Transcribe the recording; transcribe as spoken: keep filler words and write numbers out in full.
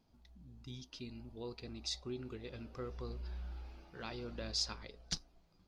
Deakin Volcanics green, grey and purple rhyodacite.